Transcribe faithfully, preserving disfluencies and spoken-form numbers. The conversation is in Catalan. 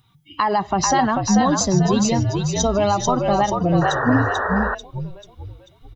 A la façana, molt senzilla, sobre la porta d'arc de mig punt,